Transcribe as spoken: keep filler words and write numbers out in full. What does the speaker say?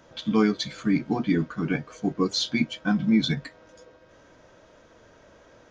Loyalty-free audio codec for both speech and music.